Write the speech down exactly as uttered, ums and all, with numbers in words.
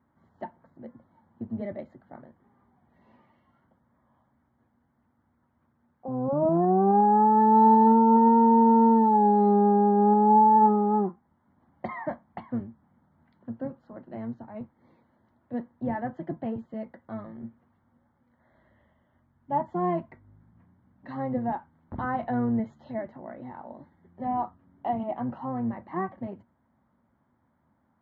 sucks, but you can get a basic from it. My throat's sore today, I'm sorry. But yeah, that's like a basic, um, that's like kind of a I own this territory howl. Now, a, I'm calling my pack mates